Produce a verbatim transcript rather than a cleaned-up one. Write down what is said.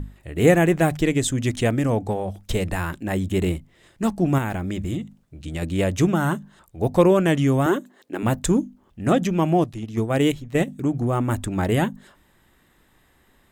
rĩera rĩthakire gĩcunjĩ kĩa mĩrongo kenda na igĩrĩ. No kuma aramithi nginyagia Jumaa gũkorwo na riũa na matu, no Jumamothi riũa rĩhithe rungu wa matu marĩa